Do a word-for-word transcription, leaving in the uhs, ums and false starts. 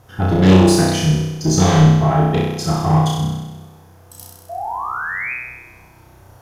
and a main section designed by Victor Hartmann.